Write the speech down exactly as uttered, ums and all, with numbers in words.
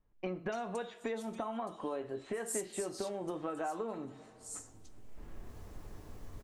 Então eu vou te perguntar uma coisa. Você assistiu o Túmulo dos Vagalumes?